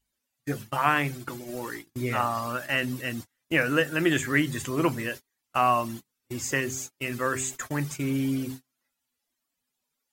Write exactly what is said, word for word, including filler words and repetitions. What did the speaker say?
divine glory. Yes. Uh, and, and, you know, let, let me just read just a little bit. Um, he says in verse twenty,